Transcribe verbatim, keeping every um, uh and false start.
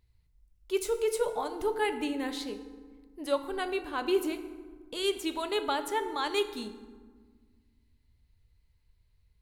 কিছু কিছু অন্ধকার দিন আসে যখন আমি ভাবি যে এই জীবনে বাঁচার মানে কি।